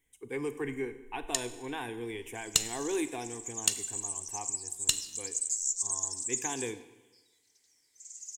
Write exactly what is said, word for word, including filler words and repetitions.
But they look pretty good. I thought, well, not really a trap game. I really thought North Carolina could come out on top in this one, but um, they kind of